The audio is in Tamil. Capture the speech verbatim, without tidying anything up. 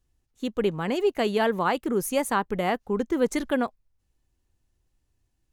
இப்படி மனைவி கையால் வாய்க்கு ருசியா சாப்பிட குடுத்து வச்சிருக்கணும்.